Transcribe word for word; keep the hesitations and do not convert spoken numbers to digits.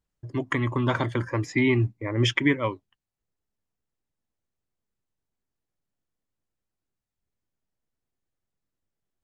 ممكن يكون دخل في الخمسين، يعني مش كبير قوي.